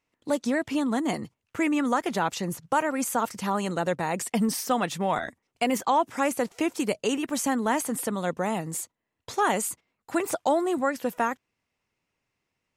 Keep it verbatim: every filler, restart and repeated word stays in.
Like European linen, premium luggage options, buttery soft Italian leather bags, and so much more. And is all priced at fifty to eighty percent less than similar brands. Plus, Quince only works with factories.